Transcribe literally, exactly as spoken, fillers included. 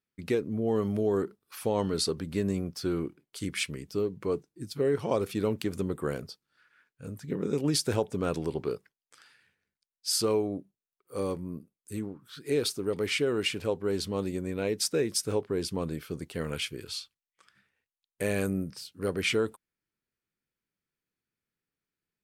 we get more and more farmers are beginning to keep Shemitah, but it's very hard if you don't give them a grant, and to give, at least to help them out a little bit. So um, he asked that Rabbi Scherer should help raise money in the United States to help raise money for the Keren HaShvius. And Rabbi Scherer